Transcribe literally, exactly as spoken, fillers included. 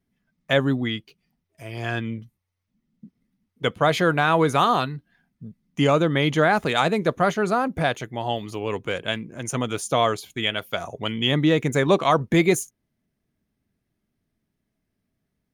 every week. And the pressure now is on the other major athlete. I think the pressure is on Patrick Mahomes a little bit and, and some of the stars for the N F L. When the N B A can say, look, our biggest